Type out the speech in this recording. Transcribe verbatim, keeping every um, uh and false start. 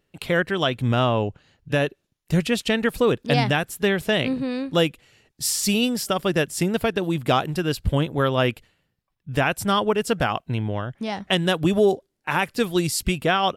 character like Mo that they're just gender fluid yeah. and that's their thing. Mm-hmm. Like seeing stuff like that, seeing the fact that we've gotten to this point where like that's not what it's about anymore. Yeah. And that we will actively speak out